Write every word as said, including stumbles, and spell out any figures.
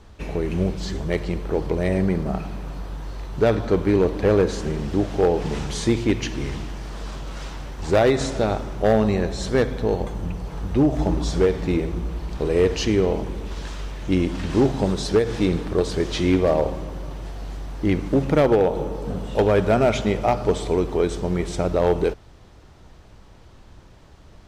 nekoj muci, u nekim problemima, da li to bilo telesnim, duhovnim, psihičkim, zaista on je sve to Duhom Svetim lečio i Duhom Svetim prosvećivao. I upravo ovaj današnji apostol koji smo mi sada ovdje